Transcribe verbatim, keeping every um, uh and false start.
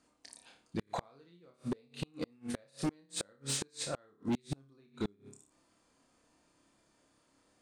The quality of banking and investment services are reasonably good.